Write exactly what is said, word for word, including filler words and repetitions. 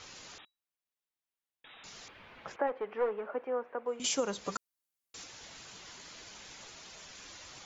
Кстати, Джой, я хотела с тобой еще раз поговорить.